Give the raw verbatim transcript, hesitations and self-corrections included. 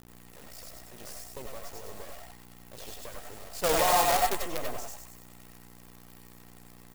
Just think about it a little bit. Let's just jump through that. So while that's what you're going to